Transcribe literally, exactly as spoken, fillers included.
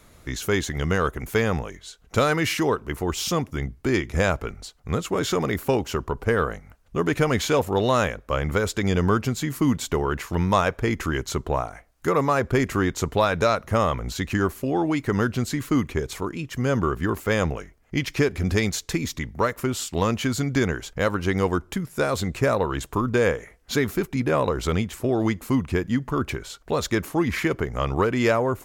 He's facing American families. Time is short before something big happens, and that's why so many folks are preparing. They're becoming self-reliant by investing in emergency food storage from My Patriot Supply. Go to my patriot supply dot com and secure four-week emergency food kits for each member of your family. Each kit contains tasty breakfasts, lunches, and dinners, averaging over two thousand calories per day. Save fifty dollars on each four-week food kit you purchase, plus get free shipping on Ready Hour